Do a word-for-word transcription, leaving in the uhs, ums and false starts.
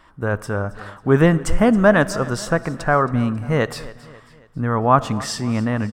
that uh, within ten minutes of the second tower being hit, and they were watching C N N,